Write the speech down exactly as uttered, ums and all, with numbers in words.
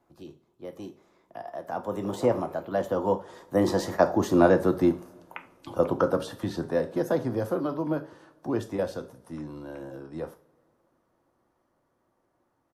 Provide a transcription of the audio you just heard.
Εκεί. Γιατί ε, από δημοσιεύματα, τουλάχιστον εγώ δεν σας είχα ακούσει να λέτε ότι θα το καταψηφίσετε και θα έχει ενδιαφέρον να δούμε πού εστιάσατε την ε, διαφορά.